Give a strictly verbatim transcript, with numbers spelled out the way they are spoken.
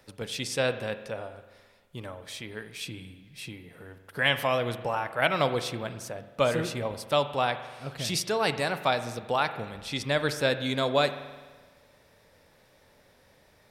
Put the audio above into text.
But she said that, uh, you know, she she she her grandfather was black, or I don't know what she went and said, but so, or she always felt black. Okay. She still identifies as a black woman. She's never said, you know what,